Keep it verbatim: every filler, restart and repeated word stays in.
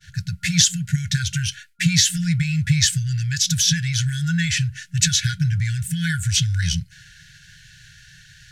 Got the peaceful protesters peacefully being peaceful in the midst of cities around the nation that just happen to be on fire for some reason.